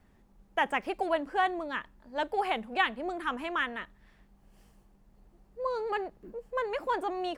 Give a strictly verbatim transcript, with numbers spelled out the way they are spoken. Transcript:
แต่จากที่กูเป็นเพื่อนมึงอะแล้วกูเห็นทุกอย่างที่มึงทำให้มันอะมึงมันมันไม่ควรจะมี